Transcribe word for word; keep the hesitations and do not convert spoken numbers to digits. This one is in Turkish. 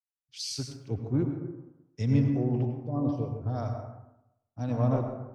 Sık dokuyup emin olduktan sonra, ha, hani bana